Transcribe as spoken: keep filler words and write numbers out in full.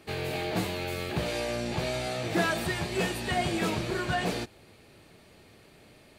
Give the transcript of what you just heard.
'Cause if you stay, you'll prove it.